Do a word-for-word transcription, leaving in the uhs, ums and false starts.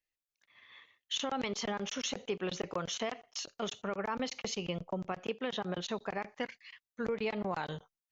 Solament seran susceptibles de concerts els programes que siguin compatibles amb el seu caràcter plurianual.